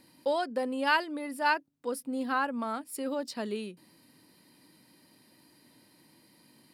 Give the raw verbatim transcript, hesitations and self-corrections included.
ओ दनियाल मिर्जाक पोसनिहार माँ सेहो छलीह।